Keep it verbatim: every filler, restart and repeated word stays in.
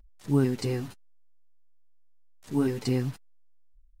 Voodoo. Voodoo.